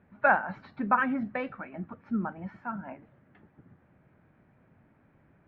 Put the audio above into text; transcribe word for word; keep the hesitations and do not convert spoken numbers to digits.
First, to buy his bakery and put some money aside.